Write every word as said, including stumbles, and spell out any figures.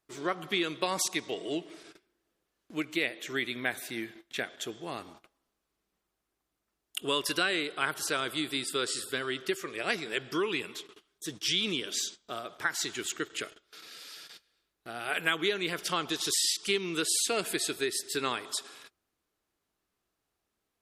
rugby and basketball would get reading Matthew chapter one. Well, today, I have to say I view these verses very differently. I think they're brilliant. It's a genius uh, passage of Scripture. Uh, now, we only have time to, to skim the surface of this tonight.